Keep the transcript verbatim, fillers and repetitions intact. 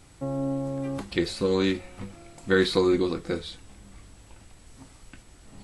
Okay, slowly, very slowly, it goes like this.